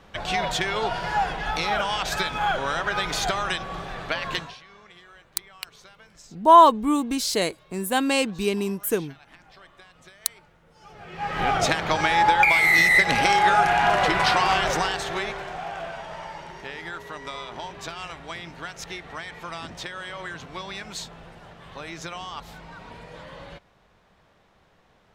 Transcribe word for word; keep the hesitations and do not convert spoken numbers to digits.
Q two in Austin, where everything started back in June here at P R sevens. Ball Bruby Shay in Zame Bien in Tim. Good tackle made there by Ethan Hager. Two tries last week. Hager from the hometown of Wayne Gretzky, Brantford, Ontario. Here's Williams, plays it off.